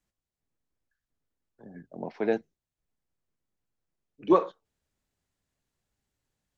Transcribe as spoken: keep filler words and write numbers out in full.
É uma folha. Duas,